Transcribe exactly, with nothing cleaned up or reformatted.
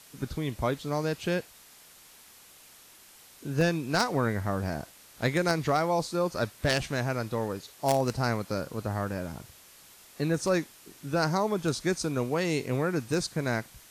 between pipes and all that shit than not wearing a hard hat. I get on drywall stilts, I bash my head on doorways all the time with the with the hard hat on. And it's like the helmet just gets in the way, and we're at a disconnect